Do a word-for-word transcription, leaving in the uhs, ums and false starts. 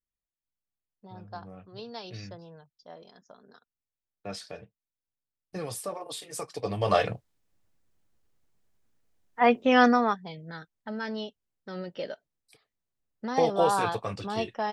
なんか、なるほど、なるほど。みんな一うん。緒になっちゃうやん、そんな。確かに。でも、スタバの新作とか飲まないの？最近は飲まへんな。たまに飲むけど。前高校生とは、かの時、毎回、